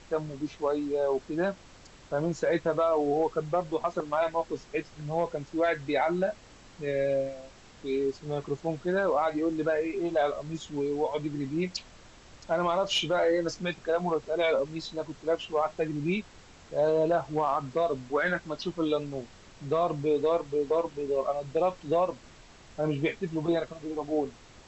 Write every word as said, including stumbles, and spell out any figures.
اهتموا بيه شويه وكده. فمن ساعتها بقى، وهو كان برضه حصل معايا موقف حته ان هو كان في واحد بيعلق آه، في اسمه ميكروفون كده، وقعد يقول لي بقى ايه اقلع القميص و- واقعد اجري بيه. انا ما اعرفش بقى ايه، انا سمعت كلامه رحت قالع القميص اللي انا كنت لابسه وقعدت اجري بيه. يا لهوي على الضرب، وعينك ما تشوف الا النور. ضرب ضرب ضرب ضرب، انا اتضربت ضرب. انا مش بيحتفلوا بيا، انا كانوا بيضربوني.